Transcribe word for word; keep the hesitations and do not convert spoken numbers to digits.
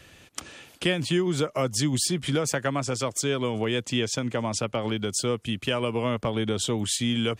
Kent Hughes a dit aussi, puis là, ça commence à sortir. Là, on voyait T S N commencer à parler de ça, puis Pierre Lebrun a parlé de ça aussi. Le